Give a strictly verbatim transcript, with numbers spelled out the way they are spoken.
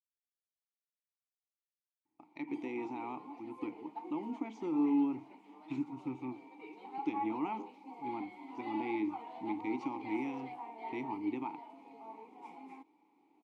ép pê tê sao á, nó tuyển một đống fresher luôn. Tuyển nhiều lắm, nhưng mà dạo gần đây mình thấy cho thấy thấy hỏi mấy đứa bạn